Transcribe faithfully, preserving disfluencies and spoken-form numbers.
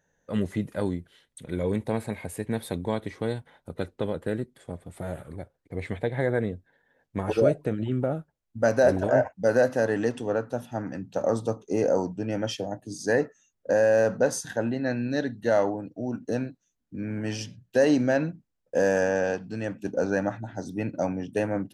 مفيد قوي. لو انت مثلا حسيت نفسك جوعت شويه، اكلت طبق تالت، ف... ف... ف... لا انت مش محتاج حاجه تانية مع شويه تمرين بقى. بدأت اللي هو بدأت أريليت وبدأت أفهم أنت قصدك إيه أو الدنيا ماشية معاك إزاي. آه بس خلينا نرجع ونقول إن مش دايما آه الدنيا بتبقى زي ما إحنا حاسبين، أو مش دايما